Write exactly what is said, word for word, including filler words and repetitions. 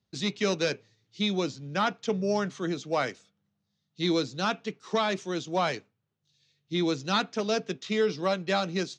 Ezekiel that he was not to mourn for his wife. He was not to cry for his wife. He was not to let the tears run down his